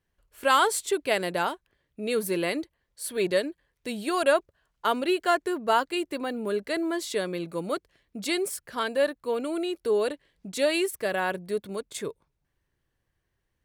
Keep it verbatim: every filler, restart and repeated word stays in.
France چھُ Canada, New Zealand, Sweden تہٕ یورپ، امریکہ تہٕ باقی تِمن مُلکن منٛز شٲمِل گوٚمُت جنس کھاندر قونوٗنی طور جٲیِز قرار دِیُتمُت چھُ۔